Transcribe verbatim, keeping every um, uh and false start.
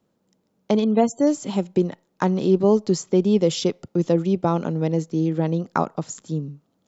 and investors have been unable to steady the ship with a rebound on Wednesday running out of steam